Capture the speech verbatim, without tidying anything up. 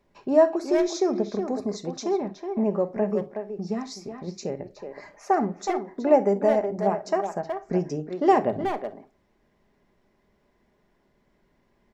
И ако си решил да пропуснеш вечеря, не го прави. Яж си вечерята. Само че гледай да е два часа преди лягане.